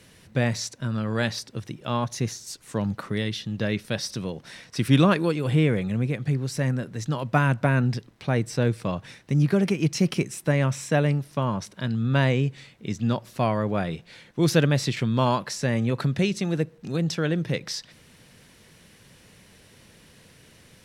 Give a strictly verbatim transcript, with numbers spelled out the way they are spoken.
Best and the rest of the artists from Creation Day Festival. So if you like what you're hearing, and we're getting people saying that there's not a bad band played so far, then you've got to get your tickets. They are selling fast, and May is not far away. We also had a message from Mark saying you're competing with the Winter Olympics.